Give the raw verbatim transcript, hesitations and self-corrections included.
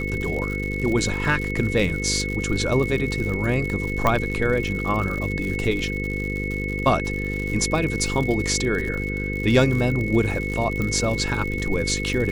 the door. It was a hack conveyance, which was elevated to the rank of a private carriage in honor of the occasion. But, in spite of its humble exterior, the young men would have thought themselves happy to have secured